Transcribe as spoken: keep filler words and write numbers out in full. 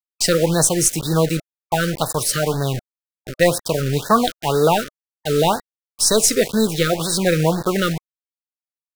ξέρω εγώ μια στατιστική είναι ότι πάντα φορτσάρουμε δεύτερον ημίχρονο, αλλά, αλλά σε έτσι παιχνίδια όπως το σημερινό που πρέπει να